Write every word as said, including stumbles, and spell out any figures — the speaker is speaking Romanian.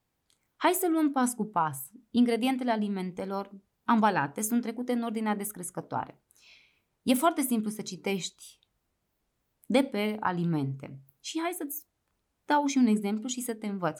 Hai să luăm pas cu pas. Ingredientele alimentelor ambalate sunt trecute în ordinea descrescătoare. E foarte simplu să citești de pe alimente. Și hai să-ți dau și un exemplu și să te învăț.